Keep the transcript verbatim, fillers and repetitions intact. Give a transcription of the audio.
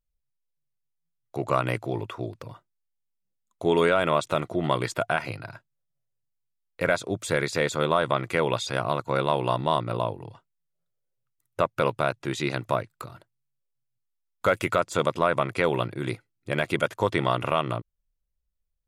Kukaan ei kuullut huutoa. Kuului ainoastaan kummallista ähinää. Eräs upseeri seisoi laivan keulassa ja alkoi laulaa maamme laulua. Tappelu päättyi siihen paikkaan. Kaikki katsoivat laivan keulan yli ja näkivät kotimaan rannan,